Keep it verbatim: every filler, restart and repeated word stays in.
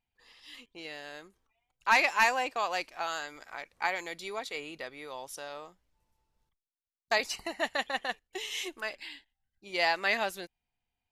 Yeah. I I like all like um I I don't know. Do you watch A E W also? I, my yeah, my husband.